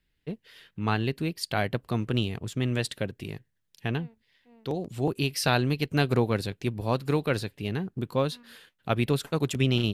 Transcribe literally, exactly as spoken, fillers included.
है, मान ले तू एक स्टार्टअप कंपनी है उसमें इन्वेस्ट करती है है ना, हम्म। हम्म। तो वो एक साल में कितना ग्रो कर सकती है, बहुत ग्रो कर सकती है ना, बिकॉज हम्म। अभी तो उसका कुछ भी नहीं